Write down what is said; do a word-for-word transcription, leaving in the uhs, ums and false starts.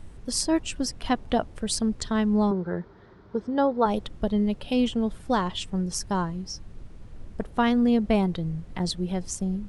The search was kept up for some time longer, with no light but an occasional flash from the skies, but finally abandoned, as we have seen.